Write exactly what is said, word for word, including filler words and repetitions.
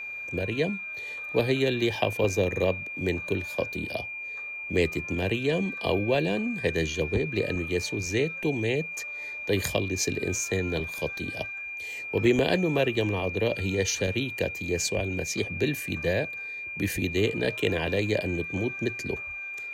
مريم، وهي اللي حفظ الرب من كل خطيئة. ماتت مريم أولا، هذا الجواب، لأنه يسوع ذاته مات تيخلص الإنسان من الخطيئة. وبما أن مريم العذراء هي شريكة يسوع المسيح بالفداء، بفدائنا كان عليها أن تموت مثله.